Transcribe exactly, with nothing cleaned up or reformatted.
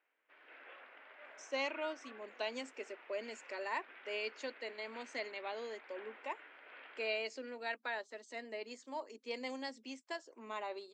Cerros y montañas que se pueden escalar. De hecho, tenemos el Nevado de Toluca, que es un lugar para hacer senderismo y tiene unas vistas maravillosas.